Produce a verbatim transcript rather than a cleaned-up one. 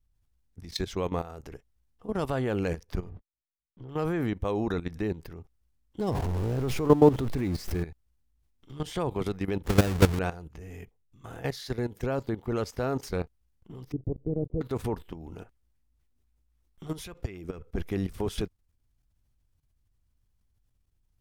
disse sua madre. «Ora vai a letto. Non avevi paura lì dentro?» «No, ero solo molto triste. Non so cosa diventerai da grande, ma essere entrato in quella stanza non ti porterà certo fortuna». Non sapeva perché gli fosse